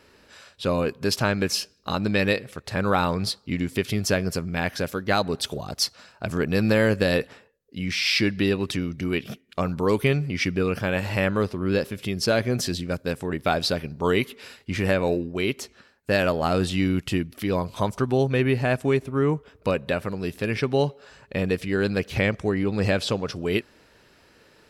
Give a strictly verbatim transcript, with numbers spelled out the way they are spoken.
So this time it's on the minute for ten rounds. You do fifteen seconds of max effort goblet squats. I've written in there that you should be able to do it unbroken. You should be able to kind of hammer through that fifteen seconds because you've got that forty-five second break. You should have a weight that allows you to feel uncomfortable maybe halfway through, but definitely finishable. And if you're in the camp where you only have so much weight,